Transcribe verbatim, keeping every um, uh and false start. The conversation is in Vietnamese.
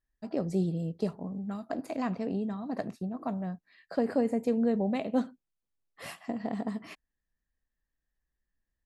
nói kiểu gì thì kiểu nó vẫn sẽ làm theo ý nó, và thậm chí nó còn ờ, khơi khơi ra trêu ngươi bố mẹ cơ.